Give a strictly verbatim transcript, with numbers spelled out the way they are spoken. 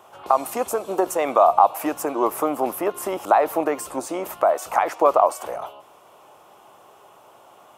Am vierzehnten Dezember ab vierzehn Uhr fünfundvierzig live und exklusiv bei Sky Sport Austria.